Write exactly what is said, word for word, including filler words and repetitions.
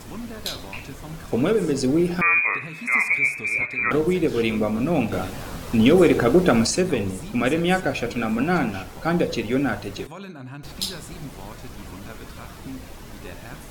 omwebembezi w'iha Rowire Buringwa Munonga niyo Yoweri Kaguta Museveni kumara emyaka ashatu na munana kandi akiriyo naategeka.